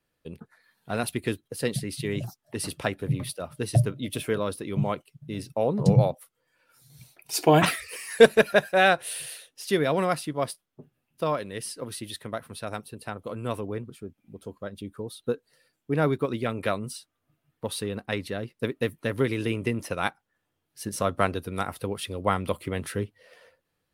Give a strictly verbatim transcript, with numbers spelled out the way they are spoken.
And that's because essentially, Stewie, this is pay-per-view stuff. This is the you just realised that your mic is on or off. It's fine. Stewie, I want to ask you by starting this. Obviously, you just come back from Southampton Town. I've got another win, which we'll, we'll talk about in due course. But we know we've got the young guns, Bossy and A J. They've, they've, they've really leaned into that since I branded them that after watching a Wham documentary.